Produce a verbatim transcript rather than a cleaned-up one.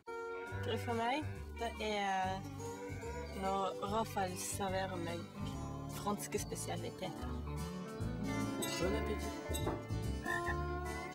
For meg, det er når Rafael serverer meg franske spesialiteter. Bon appétit!